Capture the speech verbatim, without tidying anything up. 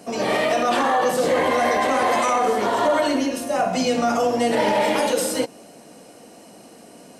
And my heart is working like a clogged artery. I really need to stop being my own enemy. I just sing.